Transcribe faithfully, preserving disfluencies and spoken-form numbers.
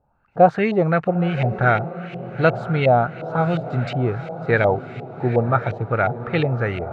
गासै जेंनाफोरनि हेंथा, लक्ष्मीआ साहस दिन्थियो जेराव गुबुन माखासेफोरा फेलें जायो।